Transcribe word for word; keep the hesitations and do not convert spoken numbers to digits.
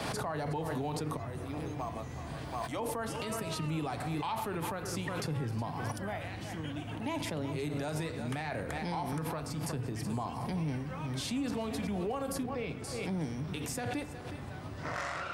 This car, y'all both going to the car. You and his mama. Your first instinct should be like, you offer the front seat to his mom. Right. Naturally. It doesn't matter. Mm-hmm. Offer the front seat to his mom. Mm-hmm. She is going to do one or two things. Mm-hmm. Accept it